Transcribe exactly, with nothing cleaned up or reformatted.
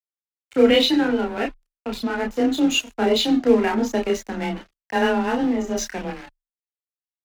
Floreixen en la web, els magatzems us ofereixen programes d'aquesta mena, cada vegada més descarregats.